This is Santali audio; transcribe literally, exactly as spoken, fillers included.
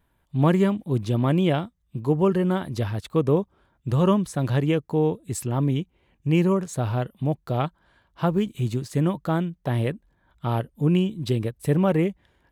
ᱢᱚᱨᱤᱭᱚᱢᱼᱩᱡᱼᱡᱟᱢᱟᱱᱤᱭᱟᱜ ᱜᱚᱵᱚᱞ ᱨᱮᱱᱟᱜ ᱡᱟᱦᱟᱡᱽ ᱠᱚᱫᱚ ᱫᱷᱚᱨᱚᱢ ᱥᱟᱸᱜᱷᱟᱨᱤᱭᱟᱹ ᱠᱚ ᱤᱥᱞᱟᱢᱤ ᱱᱤᱨᱚᱲ ᱥᱟᱦᱟᱨ ᱢᱚᱠᱠᱟ ᱦᱟᱹᱵᱤᱡ ᱦᱤᱡᱩᱜ ᱥᱮᱱᱚᱜ ᱠᱟᱱ ᱛᱟᱦᱮᱸᱫ ᱟᱨ ᱩᱱᱤ ᱡᱮᱜᱮᱫ ᱥᱮᱨᱢᱟ ᱨᱮ